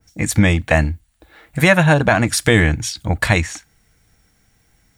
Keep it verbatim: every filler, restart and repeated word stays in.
It's me, Ben. Have you ever heard about an experience or case